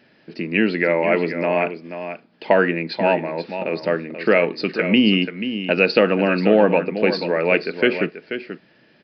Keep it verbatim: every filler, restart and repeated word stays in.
fifteen years ago, years I was ago, not, I was not targeting smallmouth. Small I was targeting I was trout. Targeting so, trout. To me, so to me, as I started to learn more about the places where I like to fish,